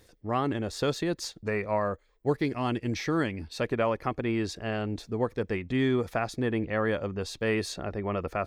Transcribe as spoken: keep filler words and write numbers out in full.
Ron and Associates. They are working on insuring psychedelic companies and the work that they do. A fascinating area of this space. I think one of the